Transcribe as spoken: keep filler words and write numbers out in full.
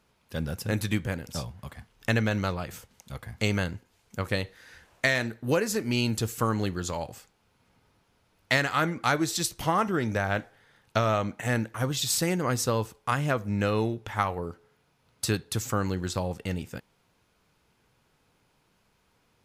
And that's it? And to do penance. Oh, okay. And amend my life. Okay. Amen. Okay. And what does it mean to firmly resolve? And I'm I was just pondering that, um, and I was just saying to myself, I have no power to to firmly resolve anything.